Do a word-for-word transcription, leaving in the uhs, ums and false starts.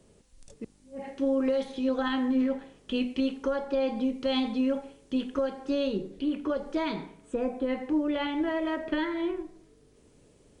Une poule sur un mur qui picotait du pain dur, picoté, picotin, cette poule aime le pain.